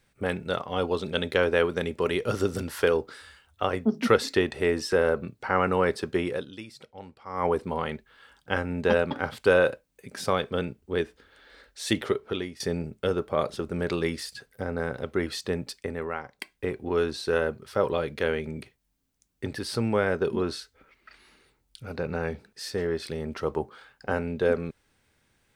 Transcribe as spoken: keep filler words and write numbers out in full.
meant that I wasn't gonna go there with anybody other than Phil. I trusted his um, paranoia to be at least on par with mine. And um, after excitement with secret police in other parts of the Middle East and a, a brief stint in Iraq, it was uh, felt like going into somewhere that was, I don't know, seriously in trouble. And um,